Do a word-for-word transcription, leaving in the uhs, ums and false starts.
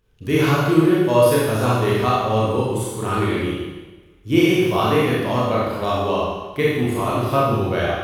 دیہاتیوں نے قوس قزح دیکھا اور وہ مسکرانے لگیں۔ یہ ایک وعدے کے طور پر کھڑا ہوا کہ طوفان ختم ہو گیا۔